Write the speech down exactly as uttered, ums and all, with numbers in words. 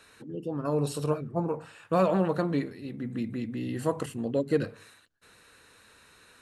نقطة من أول السطر. الواحد عمره الواحد عمره ما كان بي بي بي بي بيفكر في الموضوع كده.